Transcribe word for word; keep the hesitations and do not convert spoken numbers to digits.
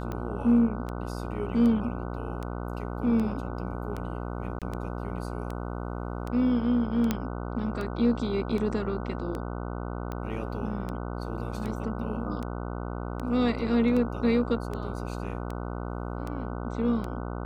ちの方は律するように頑張るのと、うん、結婚の方はちゃんと向こうに面と向かってようにするわ。うんうんうん。なんか勇気いるだろうけど。ありがとう。うん、相談してよかったわ。はい、ありがとう。よかった。相談させて。うん、もちろん。